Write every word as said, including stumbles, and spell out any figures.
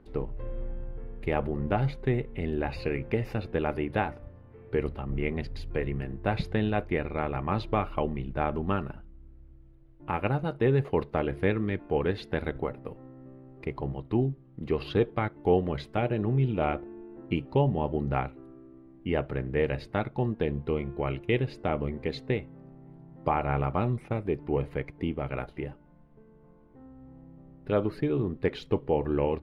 que abundaste en las riquezas de la deidad, pero también experimentaste en la tierra la más baja humildad humana. Agrádate de fortalecerme por este recuerdo, que como tú yo sepa cómo estar en humildad y cómo abundar, y aprender a estar contento en cualquier estado en que esté, para alabanza de tu efectiva gracia. Traducido de un texto por Lord